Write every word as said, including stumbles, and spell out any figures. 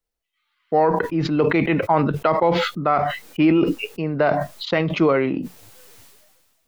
Fort is located on the top of the hill in the sanctuary.